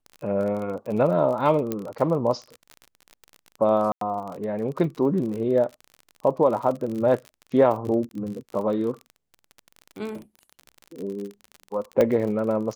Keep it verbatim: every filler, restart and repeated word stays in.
آآ إن أنا أعمل أكمّل ماستر. ف يعني ممكن تقولي إن هي خطوة لحدٍ ما فيها هروب من التغيُّر. إمم. و واتجه إن أنا مثلًا